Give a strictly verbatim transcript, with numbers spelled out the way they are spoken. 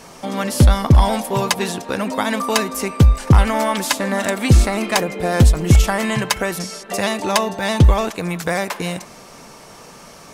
Money, something on for a visit, but I'm grinding for a ticket. I know I'm a sinner, every saint got a pass. I'm just trying in the present. Tank low, bankroll, get me back in.